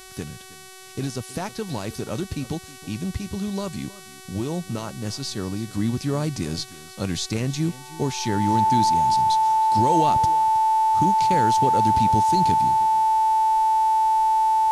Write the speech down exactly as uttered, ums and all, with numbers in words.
in it. It is a fact of life that other people, even people who love you, will not necessarily agree with your ideas, understand you, or share your enthusiasms. Grow up. Who cares what other people think of you?